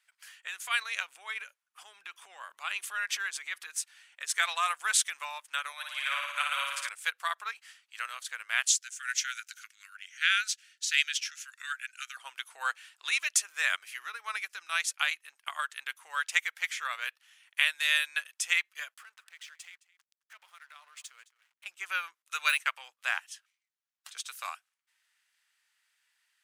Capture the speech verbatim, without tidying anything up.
And finally, avoid home decor. Buying furniture is a gift. It's it's got a lot of risk involved. Not only do you know, not know if it's going to fit properly, you don't know if it's going to match the furniture that the couple already has. Same is true for art and other home decor. Leave it to them. If you really want to get them nice art and decor, take a picture of it, and then tape, uh, print the picture, tape, tape a couple hundred dollars to it, and give them, the wedding couple that. Just a thought.